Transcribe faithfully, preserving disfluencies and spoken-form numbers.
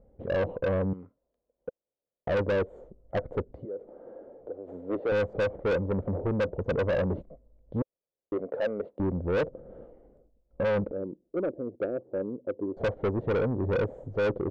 ich auch ähm, allseits akzeptiert, dass es sichere Software im Sinne von hundert Prozent overall nicht geben kann, nicht geben wird. Und ähm, unabhängig davon, ob die Software sicher oder unsicher ist, sollte es